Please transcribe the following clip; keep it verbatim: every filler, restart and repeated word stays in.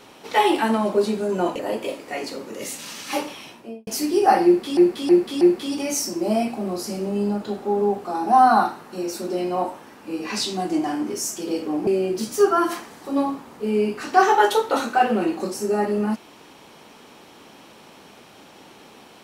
はい、あのご自分のいただいて大丈夫です。はい、えー、次は雪雪雪雪ですね。この背縫いのところから、えー、袖の、えー、端までなんですけれども、えー、実はこの、えー、肩幅ちょっと測るのにコツがあります。